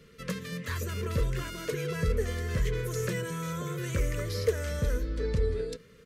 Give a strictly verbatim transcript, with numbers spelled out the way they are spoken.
Dá só provo pra você bater. Você não me deixar.